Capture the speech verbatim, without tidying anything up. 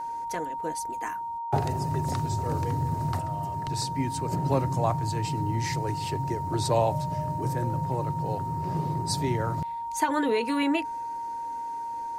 입장을 보였습니다. It's, it's disturbing. Um, disputes with political opposition usually should get resolved within the political sphere. 상원 외교위 및